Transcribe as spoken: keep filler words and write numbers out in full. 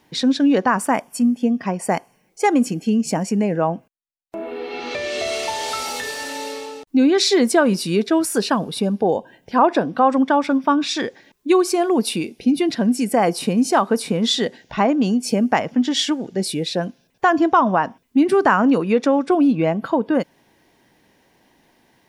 声声乐大赛今天开赛，下面请听详细内容。纽约市教育局周四上午宣布，调整高中招生方式，优先录取平均成绩在全校和全市排名前 百分之十五 的学生。当天傍晚，民主党纽约州众议员寇顿